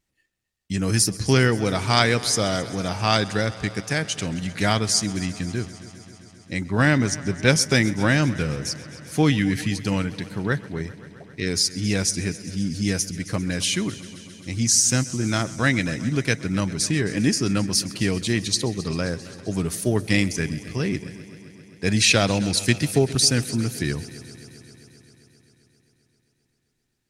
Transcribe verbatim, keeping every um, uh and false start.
You know, he's a player with a high upside, with a high draft pick attached to him. You got to see what he can do. And Graham is the best thing Graham does for you, if he's doing it the correct way, is he has to hit, he, he has to become that shooter. And he's simply not bringing that. You look at the numbers here, and these are the numbers from K L J just over the last, over the four games that he played in, that he shot almost fifty-four percent from the field.